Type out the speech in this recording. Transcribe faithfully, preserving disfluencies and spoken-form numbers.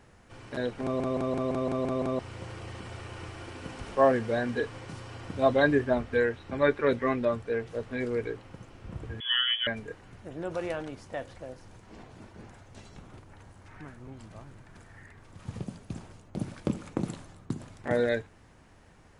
Yeah, probably Bandit. No, Bandit's downstairs. Somebody throw a drone downstairs. That's maybe what it is. It's Bandit. There's nobody on these steps, guys. Alright, guys.